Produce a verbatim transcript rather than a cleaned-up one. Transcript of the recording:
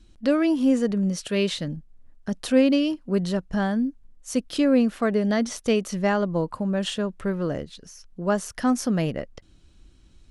During his administration, a treaty with Japan, securing for the United States valuable commercial privileges, was consummated.